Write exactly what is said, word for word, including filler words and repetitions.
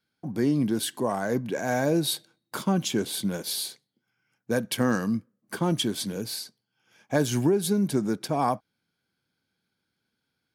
being described as consciousness. That term, consciousness, has risen to the top